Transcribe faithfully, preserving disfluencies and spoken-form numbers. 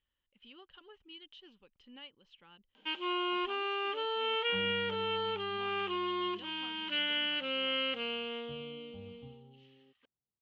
If you will come with me to Chiswick tonight, Lestrade, I'll promise to go to the Italian court with you tomorrow, and no harm will be done by the delay.